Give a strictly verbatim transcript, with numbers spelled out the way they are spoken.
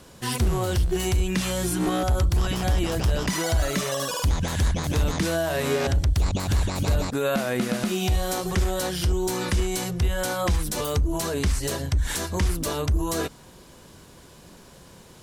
Дважды неспокойная такая, такая, такая. Я прошу тебя, успокойся, успокойся.